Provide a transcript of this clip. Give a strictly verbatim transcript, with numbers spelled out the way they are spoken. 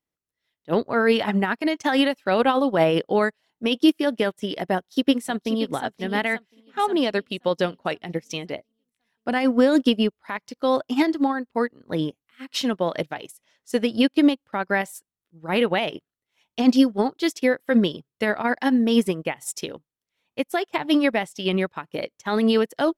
Don't worry, I'm not going to tell you to throw it all away or make you feel guilty about keeping something you love, no matter how many other people don't quite understand it. But I will give you practical and, more importantly, actionable advice so that you can make progress right away. And you won't just hear it from me. There are amazing guests too. It's like having your bestie in your pocket telling you it's okay